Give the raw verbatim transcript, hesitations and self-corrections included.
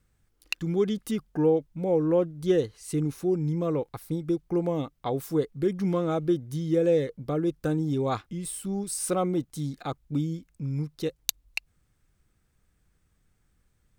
Tumodi ti klɔ mɔ lɔ diɛ senufo nimalɔ afin be klɔma awufuɛ be juma be di yɛlɛ balue tani yewa isu srameti akpi nucɛ.